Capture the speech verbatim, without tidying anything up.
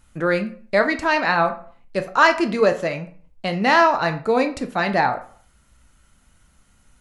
Wondering every time out if I could do a thing, and now I'm going to find out.